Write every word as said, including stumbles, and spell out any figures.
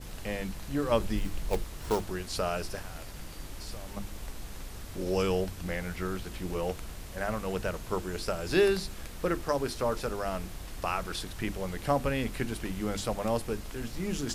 and you're of the appropriate size to have some loyal managers, if you will. And I don't know what that appropriate size is, but it probably starts at around five or six people in the company. It could just be you and someone else, but there's usually